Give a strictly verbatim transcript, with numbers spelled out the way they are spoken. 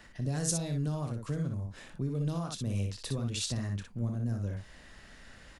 and as I am not a criminal, we were not made to understand one another.